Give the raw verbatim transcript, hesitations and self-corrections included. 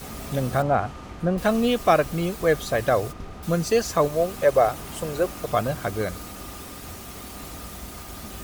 नोंथाङा नोंथांनि पार्कनि वेबसाइटआव मोनसे सावमुं एबा सुंजोब होफानो हागोन।